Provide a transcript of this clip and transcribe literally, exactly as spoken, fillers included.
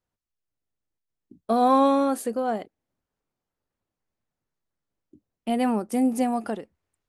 おー、すごい。え、でも全然わかる。